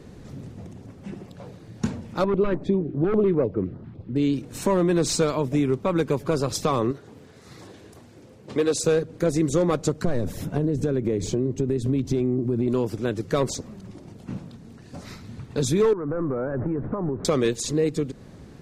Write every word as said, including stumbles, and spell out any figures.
I would like to warmly welcome the Foreign Minister of the Republic of Kazakhstan, Minister Kazim-Jomart Tokayev, and his delegation to this meeting with the North Atlantic Council. As we all remember, at the Istanbul Summit, NATO